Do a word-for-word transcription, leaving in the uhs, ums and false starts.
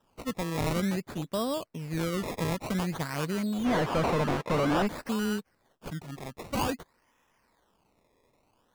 with a lot of new people really still up some anxiety in me. I feel sort of awkward and risky. Sometimes I fight.